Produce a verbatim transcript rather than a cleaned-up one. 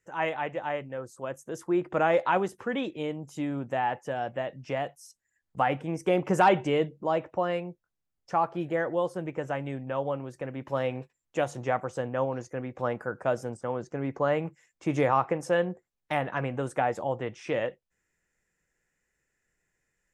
I, I, I had no sweats this week, but I, I was pretty into that uh, that Jets Vikings game because I did like playing chalky Garrett Wilson because I knew no one was going to be playing Justin Jefferson, no one was going to be playing Kirk Cousins, no one was going to be playing T J Hawkinson, and I mean those guys all did shit.